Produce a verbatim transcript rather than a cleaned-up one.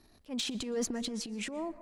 Can she do as much as usual?